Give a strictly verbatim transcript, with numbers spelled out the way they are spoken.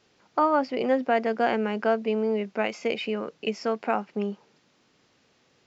all was witnessed by the girl and my girl beaming with pride said she is so proud of me